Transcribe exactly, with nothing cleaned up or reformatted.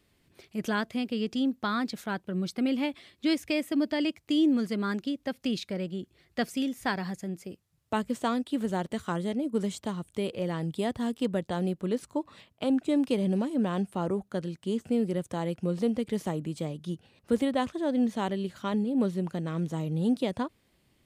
इतलात हैं कि ये टीम पाँच अफराद पर मुश्तमिल है जो इस केस से मुतालिक तीन मुल्जिमान की तफ्तीश करेगी। तफसील सारा हसन से। पाकिस्तान की वजारत खारजा ने गुज़श्ता हफ्ते ऐलान किया था कि बरतानवी पुलिस को एम क्यू एम के रहनुमा इमरान फारूक कत्ल केस में गिरफ्तार एक मुल्जिम तक रसाई दी जाएगी। वज़ीर दाखिला चौधरी निसार अली खान ने मुल्जिम का नाम जाहिर नहीं किया था।